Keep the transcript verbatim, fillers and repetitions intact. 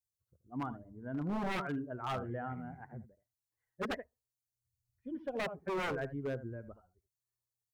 الأمانة يعني، لأنه مو نوع الألعاب اللي أنا أحبها يعني. إذا شنو الشغلات الحلوة والعجيبة باللعبة هذه؟